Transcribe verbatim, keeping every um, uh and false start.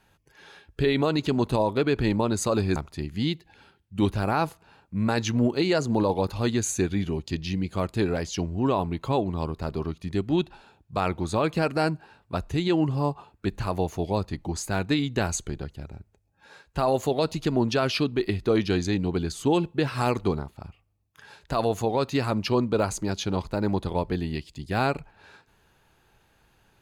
پیمانی که متعاقب پیمان سال هزار دیوید دو طرف مجموعه ای از ملاقات‌های سری رو که جیمی کارتر رئیس جمهور آمریکا اونها رو تدارک دیده بود برگزار کردند و طی اونها به توافقات گسترده‌ای دست پیدا کردند. توافقاتی که منجر شد به اهدای جایزه نوبل صلح به هر دو نفر. توافقاتی همچون به رسمیت شناختن متقابل یکدیگر،